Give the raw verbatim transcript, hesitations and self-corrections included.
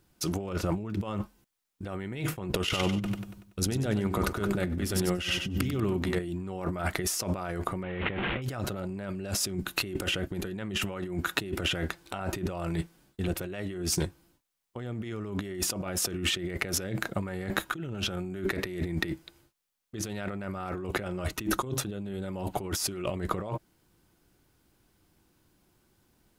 volt a múltban, de ami még fontosabb, az mindannyiunkat kötnek bizonyos biológiai normák és szabályok, amelyeket egyáltalán nem leszünk képesek, mint hogy nem is vagyunk képesek áthidalni, illetve legyőzni. Olyan biológiai szabályszerűségek ezek, amelyek különösen a nőket érintik. Bizonyára nem árulok el nagy titkot, hogy a nő nem akkor szül, amikor akar,